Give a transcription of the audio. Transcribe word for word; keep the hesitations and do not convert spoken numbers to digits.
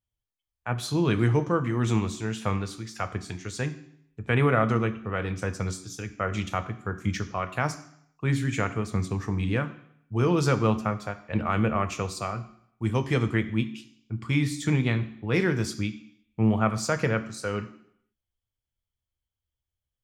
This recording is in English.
Absolutely. We hope our viewers and listeners found this week's topics interesting. If anyone out there would like to provide insights on a specific five G topic for a future podcast, please reach out to us on social media. Will is at Will Tamtak and I'm at Anshel Saad. We hope you have a great week, and please tune in again later this week when we'll have a second episode